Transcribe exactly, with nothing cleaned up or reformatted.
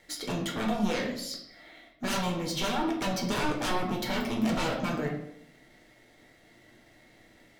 in twenty years. My name is Joan, and today I will be talking about number